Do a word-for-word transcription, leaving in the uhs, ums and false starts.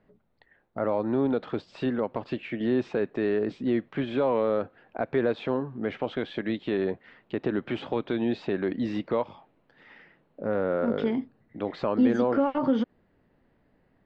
Alors nous, notre style en particulier, ça a été, il y a eu plusieurs euh, appellations, mais je pense que celui qui est, qui a été le plus retenu, c'est le easycore. Ok. Euh, donc c'est un mélange. EasyCore,